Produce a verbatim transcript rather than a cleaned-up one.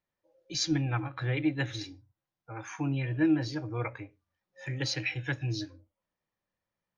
Isem-nneɣ aqbayli d afzim, ɣef unnyir d amaziɣ d urqi, fell-as lḥif ad t-nezhu.